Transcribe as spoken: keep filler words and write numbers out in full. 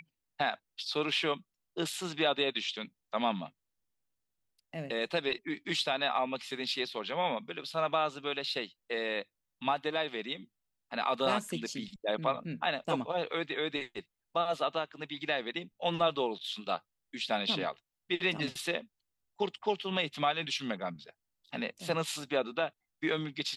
He, soru şu. Issız bir adaya düştün. Tamam mı? Evet. Ee, tabii ü- üç tane almak istediğin şeyi soracağım ama böyle sana bazı böyle şey e, maddeler vereyim. Hani ada Ben hakkında seçeyim. bilgiler Hı, falan. hı, Hani yok tamam. hayır, öyle, de- öyle değil. Bazı ada hakkında bilgiler vereyim. Onlar doğrultusunda üç tane şey Tamam. al. Tamam. Birincisi kurt kurtulma ihtimalini düşünme Gamze. Hani sen Tamam. ıssız bir adada bir ömür